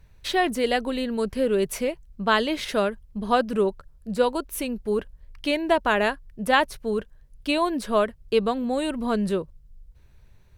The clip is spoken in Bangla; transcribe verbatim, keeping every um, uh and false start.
ওড়িশার জেলাগুলির মধ্যে রয়েছে বালেশ্বর, ভদ্রক, জগৎসিংপুর, কেন্দাপাড়া, জাজপুর, কেওনঝড় এবং ময়ূরভঞ্জ।